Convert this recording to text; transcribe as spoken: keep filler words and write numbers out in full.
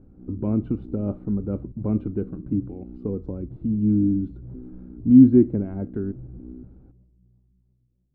a bunch of stuff from a def- bunch of different people. So it's like he used music and actors